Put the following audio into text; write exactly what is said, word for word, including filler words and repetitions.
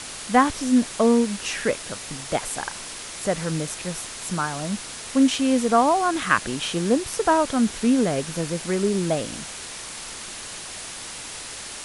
"That is an old trick of Fidessa," said her mistress, smiling. "When she is at all unhappy, she limps about on three legs as if really lame."